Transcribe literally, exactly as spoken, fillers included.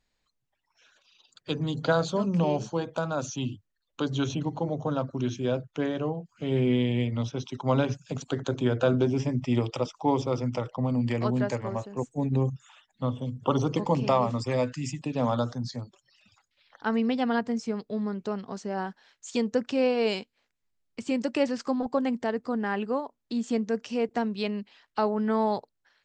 En mi caso Ok. no fue tan así. Pues yo sigo como con la curiosidad, pero eh, no sé, estoy como a la ex- expectativa tal vez de sentir otras cosas, entrar como en un diálogo Otras interno más cosas. profundo, no sé. Por eso te Ok. contaba, no sé, a ti sí te llama la atención. A mí me llama la atención un montón. O sea, siento que siento que eso es como conectar con algo y siento que también a uno